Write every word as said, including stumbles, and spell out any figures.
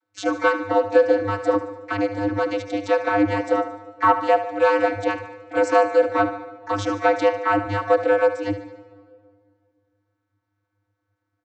शोकान बौद्ध धर्माचो आनी धर्मनिश्ठेच्या कायद्याचो आपल्या पुराय राज्यांत प्रसार करपाक अशोकाचें आज्ञापत्र रचलें.